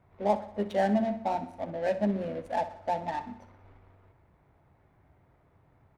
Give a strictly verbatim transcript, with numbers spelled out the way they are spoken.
blocked the German advance on the river Meuse at Dinant.